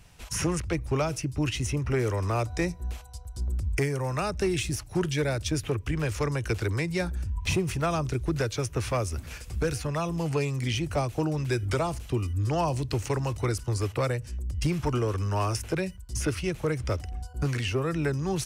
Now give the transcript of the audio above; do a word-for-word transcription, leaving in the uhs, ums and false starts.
Sunt speculații pur și simplu eronate. Eronată e și scurgerea acestor prime forme către media și în final am trecut de această fază. Personal mă voi îngriji ca acolo unde draftul nu a avut o formă corespunzătoare timpurilor noastre să fie corectat. Îngrijorările nu